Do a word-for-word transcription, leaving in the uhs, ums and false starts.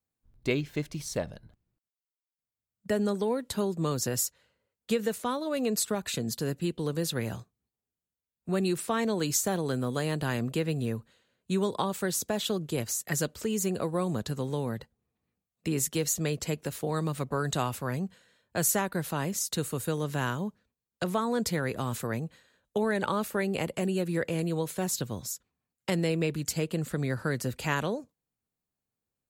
Day fifty-seven. Then the Lord told Moses, "Give the following instructions to the people of Israel. When you finally settle in the land I am giving you, you will offer special gifts as a pleasing aroma to the Lord. These gifts may take the form of a burnt offering, a sacrifice to fulfill a vow, a voluntary offering, or an offering at any of your annual festivals, and they may be taken from your herds of cattle,